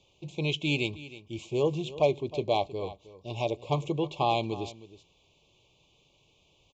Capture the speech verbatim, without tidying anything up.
he had finished eating, he filled his pipe with tobacco and had a comfortable time with his